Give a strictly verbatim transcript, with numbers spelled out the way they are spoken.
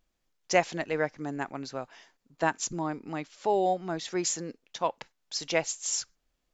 Definitely recommend that one as well. That's my my four most recent top suggests